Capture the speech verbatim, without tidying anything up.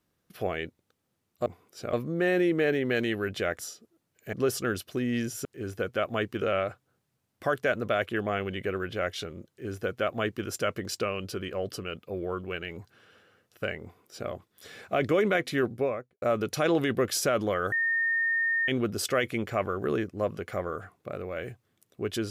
point of, so of many, many, many rejects. And listeners, please, is that that might be the, park that in the back of your mind when you get a rejection, is that that might be the stepping stone to the ultimate award-winning thing. So uh, going back to your book, uh, the title of your book, Settler, and with the striking cover, really love the cover, by the way, which is